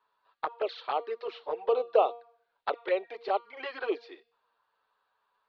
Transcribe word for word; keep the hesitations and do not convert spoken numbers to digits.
আপনার শার্টে তো সম্বরের দাগ আর প্যান্টে চাটনি লেগে রয়েছে।